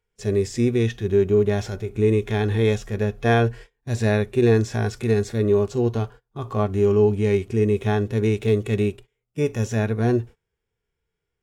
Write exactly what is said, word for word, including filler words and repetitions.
és szív- és tüdőgyógyászati klinikán helyezkedett el, ezerkilencszázkilencvennyolc óta a kardiológiai klinikán tevékenykedik. kétezerben